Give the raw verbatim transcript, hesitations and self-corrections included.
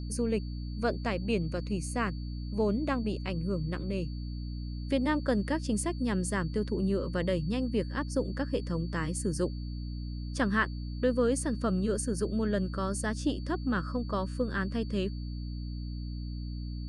du lịch, vận tải biển và thủy sản, vốn đang bị ảnh hưởng nặng nề. Việt Nam cần các chính sách nhằm giảm tiêu thụ nhựa và đẩy nhanh việc áp dụng các hệ thống tái sử dụng. Chẳng hạn, đối với sản phẩm nhựa sử dụng một lần có giá trị thấp mà không có phương án thay thế.